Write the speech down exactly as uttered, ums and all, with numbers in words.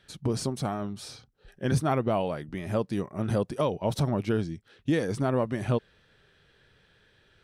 But sometimes, and it's not about like being healthy or unhealthy. Oh, I was talking about Jersey. Yeah, it's not about being healthy.